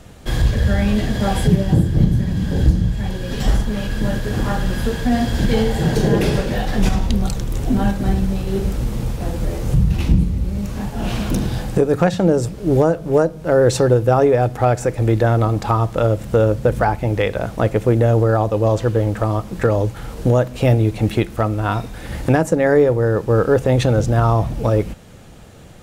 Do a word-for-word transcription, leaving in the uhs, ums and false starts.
occurring across the U S It's very important trying to maybe estimate what the carbon footprint is of that, what the amount of money made by the various. The, the question is, what what are sort of value add products that can be done on top of the, the fracking data? Like if we know where all the wells are being draw, drilled, what can you compute from that? And that's an area where, where Earth Ancient is now like